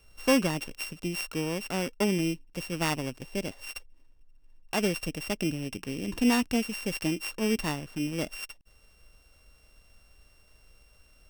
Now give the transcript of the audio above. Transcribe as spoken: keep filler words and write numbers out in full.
Full graduates of these schools are only the survival of the fittest. Others take a secondary degree and can act as assistants or retire from the list.